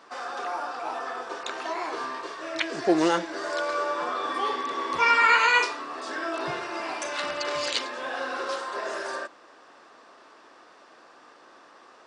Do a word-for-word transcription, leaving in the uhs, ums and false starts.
父母呢？